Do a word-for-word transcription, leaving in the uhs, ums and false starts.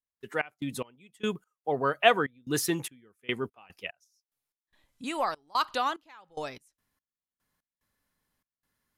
The Draft Dudes on YouTube or wherever you listen to your favorite podcasts. You are Locked On Cowboys,